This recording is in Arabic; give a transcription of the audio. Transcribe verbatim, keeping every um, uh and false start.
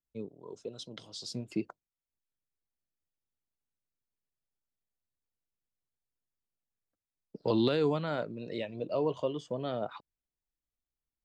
وفي ناس متخصصين فيها. والله وانا من يعني من الاول خالص وانا